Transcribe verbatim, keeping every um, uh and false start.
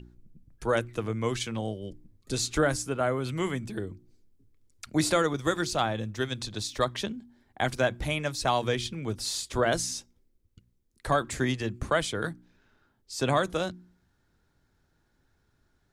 breadth of emotional distress that I was moving through. We started with Riverside and Driven to Destruction. After that, Pain of Salvation with Stress. Carp Tree did Pressure. Siddhartha